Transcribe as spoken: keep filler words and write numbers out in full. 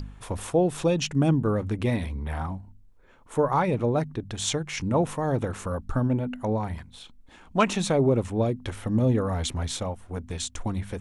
a full-fledged member of the gang now, for I had elected to search no farther for a permanent alliance, much as I would have liked to familiarize myself with this twenty-fifth